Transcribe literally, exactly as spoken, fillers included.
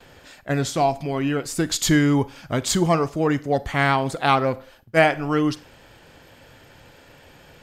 in his sophomore year at six two, uh, two hundred forty-four pounds out of Baton Rouge.